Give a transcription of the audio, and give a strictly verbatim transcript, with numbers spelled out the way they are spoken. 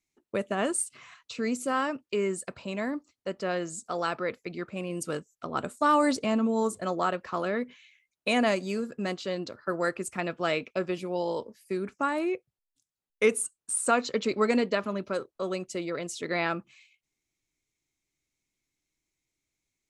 with us. Teresa is a painter that does elaborate figure paintings with a lot of flowers, animals, and a lot of color. Anna, you've mentioned her work is kind of like a visual food fight. It's such a treat. We're going to definitely put a link to your Instagram.